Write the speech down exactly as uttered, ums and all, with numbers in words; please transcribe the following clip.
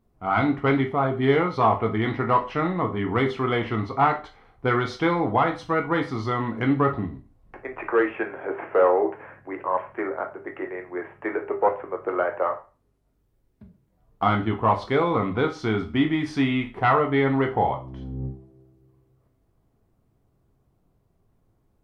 And twenty-five years after the introduction of the Race Relations Act, there is still widespread racism in Britain. Integration has failed. We are still at the beginning. We're still at the bottom of the ladder. I'm Hugh Crossgill, and this is B B C Caribbean Report.